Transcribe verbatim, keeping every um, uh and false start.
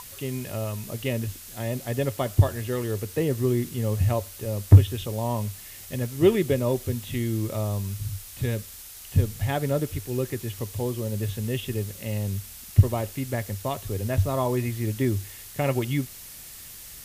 Um, again, this, I identified partners earlier, but they have really, you know, helped uh, push this along, and have really been open to um, to to having other people look at this proposal and this initiative and provide feedback and thought to it. And that's not always easy to do. Kind of what you